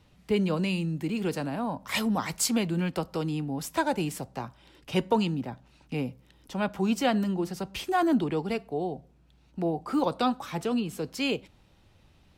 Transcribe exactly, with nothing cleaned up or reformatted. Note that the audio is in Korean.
된 연예인들이 그러잖아요. 아유, 뭐 아침에 눈을 떴더니 뭐 스타가 돼 있었다. 개뻥입니다. 예. 정말 보이지 않는 곳에서 피나는 노력을 했고, 뭐 그 어떤 과정이 있었지,